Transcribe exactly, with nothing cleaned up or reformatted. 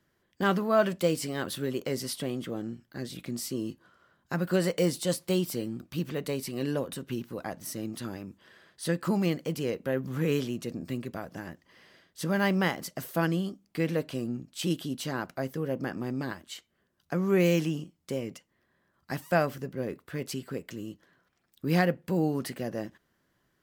Now, the world of dating apps really is a strange one, as you can see. And because it is just dating, people are dating a lot of people at the same time. So call me an idiot, but I really didn't think about that. So when I met a funny, good-looking, cheeky chap, I thought I'd met my match. I really did. I fell for the bloke pretty quickly. We had a ball together.